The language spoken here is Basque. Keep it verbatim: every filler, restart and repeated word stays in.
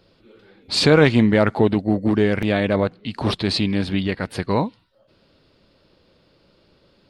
Zer egin beharko dugu gure herria erabat ikustezinez bilakatzeko?